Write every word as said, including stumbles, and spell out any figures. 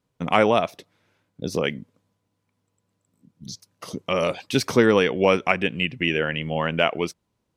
and I left. It's like, uh, just clearly it was, I didn't need to be there anymore. And that was